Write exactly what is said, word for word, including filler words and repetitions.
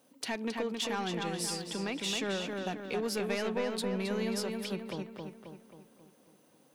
technical, technical challenges, challenges to make, to make sure, sure that, that it was available, available to millions of people. people.